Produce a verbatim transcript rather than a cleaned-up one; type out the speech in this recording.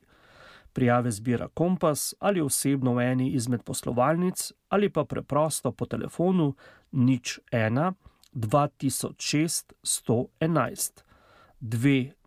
Prijave zbira Kompas ali osebno v eni izmed poslovalnic ali pa preprosto po telefonu nič ena dva tisoč šest sto enajst dve